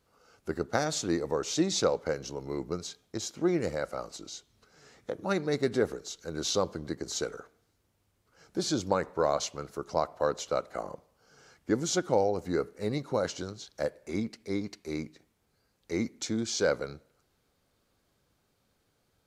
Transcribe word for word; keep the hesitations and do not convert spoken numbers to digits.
The capacity of our C-cell pendulum movements is three and a half ounces. It might make a difference and is something to consider. This is Mike Brossman for clock parts dot com. Give us a call if you have any questions at eight eight eight, eight two seven,